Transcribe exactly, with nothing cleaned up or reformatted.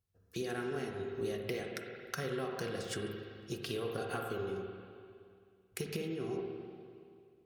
pyerangwen wiye adek ka ilokke lacuc i Kioga Avenue ki kenyo